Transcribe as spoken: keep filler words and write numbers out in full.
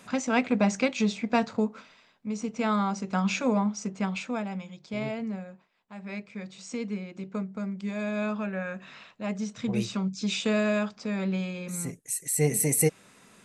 Après, c'est vrai que le basket, je suis pas trop. Mais c'était un, c'était un show, hein. C'était un show à Oui, l'américaine, euh, avec, euh, tu sais, des, des pom-pom girls, euh, la oui. distribution de t-shirts, euh, les... C'est, c'est, c'est, c'est